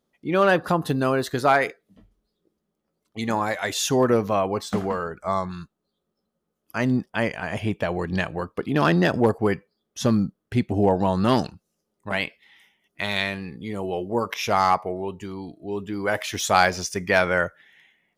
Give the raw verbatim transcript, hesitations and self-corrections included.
You know what I've come to notice? Because I, you know, I, I sort of, uh, what's the word? Um, I, I, I hate that word network, but, you know, I network with some people who are well known, right? And, you know, we'll workshop or we'll do, we'll do exercises together.